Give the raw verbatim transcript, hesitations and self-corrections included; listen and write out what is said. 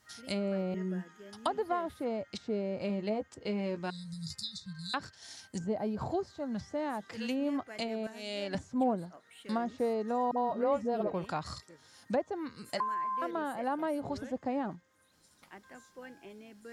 אמ, עוד דבר ש- שהעלית אה, במחקר שלך זה הייחוס של נושא האקלים אה, לשמאל, מה שלא לא עוזר לו כל כך. בעצם למה, למה הייחוס הזה קיים?